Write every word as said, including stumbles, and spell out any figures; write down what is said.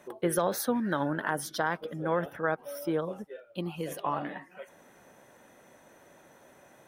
is also known as Jack Northrop Field in his honour.